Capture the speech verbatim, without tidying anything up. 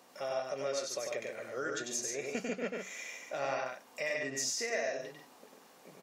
uh, unless it's like an emergency, uh, and instead